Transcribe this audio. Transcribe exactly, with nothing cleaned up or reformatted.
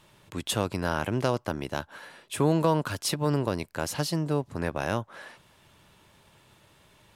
무척이나 아름다웠답니다. 좋은 건 같이 보는 거니까 사진도 보내봐요.